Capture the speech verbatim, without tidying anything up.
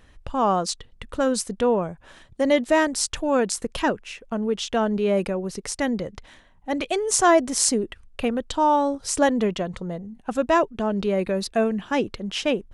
paused to close the door, then advanced towards the couch on which Don Diego was extended, and inside the suit came a tall, slender gentleman of about Don Diego's own height and shape,